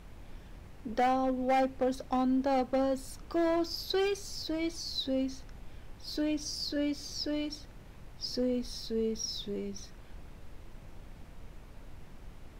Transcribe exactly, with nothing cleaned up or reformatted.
The wipers on the bus go swish, swish, swish, swish, swish, swish, swish, swish, swish.